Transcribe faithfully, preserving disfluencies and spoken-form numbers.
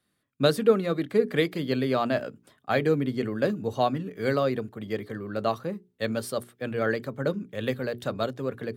மசிடோனியாவிற்கு கிரேக்க எல்லையான ஐடோமினியில் உள்ள முகாமில் ஏழாயிரம் குடியேறிகள் உள்ளதாக எம் எஸ் எஃப் என்று அழைக்கப்படும் எல்லைகளற்ற மருத்துவர்களுக்கு